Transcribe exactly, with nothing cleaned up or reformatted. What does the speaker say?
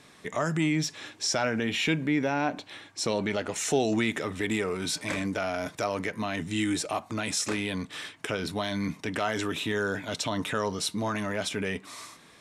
Arby's. Saturday should be that, so it'll be like a full week of videos, and uh, that'll get my views up nicely. And because when the guys were here, I was telling Carol this morning or yesterday,